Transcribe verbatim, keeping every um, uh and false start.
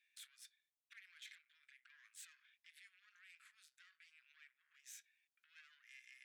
This was pretty much completely gone. So if you're wondering who's dubbing my voice, well,